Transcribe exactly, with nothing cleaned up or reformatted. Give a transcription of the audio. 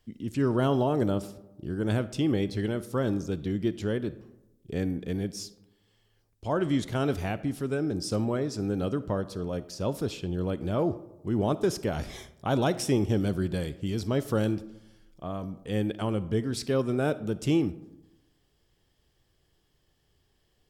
if you're around long enough, you're going to have teammates, you're going to have friends that do get traded. And and it's part of you's kind of happy for them in some ways, and then other parts are like selfish, and you're like, no, we want this guy. I like seeing him every day. He is my friend. Um, and on a bigger scale than that, the team.